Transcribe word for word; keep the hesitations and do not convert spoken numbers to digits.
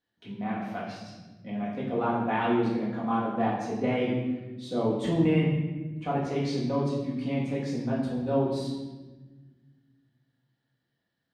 can manifest. And I think a lot of value is going to come out of that today. So tune in, try to take some notes if you can, take some mental notes.